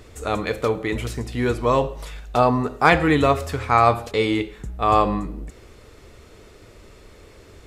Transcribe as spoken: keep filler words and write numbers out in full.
um, if that would be interesting to you as well. Um, I'd really love to have a um,